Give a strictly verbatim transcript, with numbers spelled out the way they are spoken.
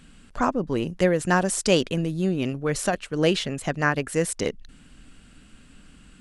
Probably there is not a state in the Union where such relations have not existed.